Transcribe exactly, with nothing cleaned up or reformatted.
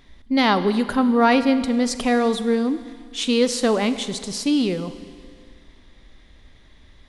Now, will you come right into Miss Carol's room? She is so anxious to see you.